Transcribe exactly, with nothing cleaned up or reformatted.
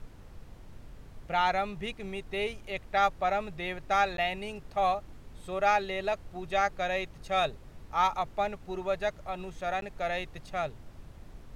प्रारम्भिक मीतेइ एकटा परम देवता लैनिंग थौ सोरालेलक पूजा करैत छल आ अपन पूर्वजक अनुसरण करैत छल।